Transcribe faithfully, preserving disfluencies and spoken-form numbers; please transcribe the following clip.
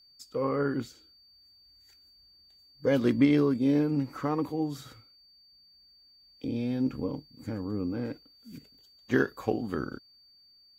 Stars. Bradley Beal again. Chronicles. And, well, kind of ruined that. Jarrett Culver.